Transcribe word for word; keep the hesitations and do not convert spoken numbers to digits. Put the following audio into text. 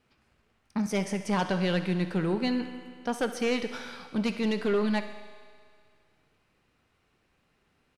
Und sie hat gesagt, sie hat auch ihrer Gynäkologin das erzählt und die Gynäkologin hat